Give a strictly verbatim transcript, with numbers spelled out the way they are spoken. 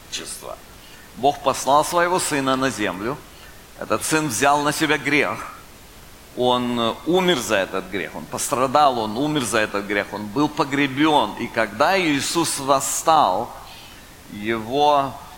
Бог послал своего Сына на землю. Этот Сын взял на себя грех. Он умер за этот грех. Он пострадал, Он умер за этот грех. Он был погребен. И когда Иисус восстал, Его